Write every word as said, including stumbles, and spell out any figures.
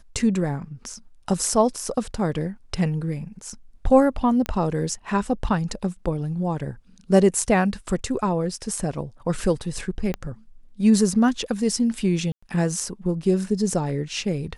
two drachms. Of salts of tartar, ten grains. Pour upon the powders half a pint of boiling water. Let it stand for two hours to settle, or filter through paper. Use as much of this infusion as will give the desired shade.